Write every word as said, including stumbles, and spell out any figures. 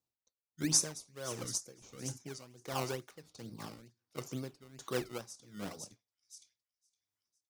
Recess railway station was on the Galway-Clifton line of the Midland Great Western Railway.